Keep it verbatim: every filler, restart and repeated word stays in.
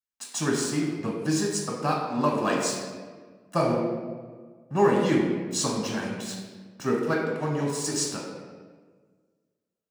to receive the visits of that Lovelace, though nor are you, son James, to reflect upon your sister.